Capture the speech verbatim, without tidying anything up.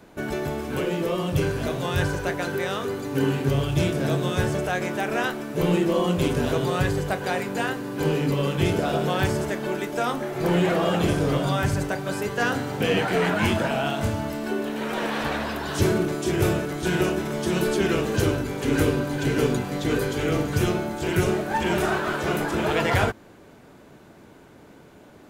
Muy bonita. ¿Cómo es esta canción? Muy bonita. ¿Cómo es esta guitarra? Muy bonita. ¿Cómo es esta carita? Muy bonita. ¿Cómo es este culito? Muy bonito. ¿Cómo es esta cosita? Pequeñita. Churu, churu, churu, churu, churu, churu, churu, churu, churu, churu, churu, churu, churu.